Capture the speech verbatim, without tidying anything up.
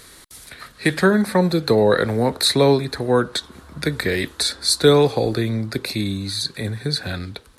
He turned from the door and walked slowly toward the gate, still holding the keys in his hand.